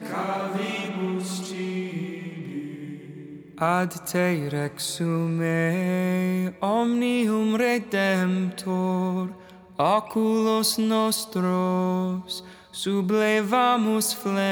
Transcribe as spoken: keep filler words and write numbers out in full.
Cavibus tibi ad te rexume omnium redemptor oculos nostros sublevamus flem